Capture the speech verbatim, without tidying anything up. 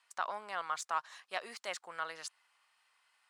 ongelmasta ja yhteiskunnallisesta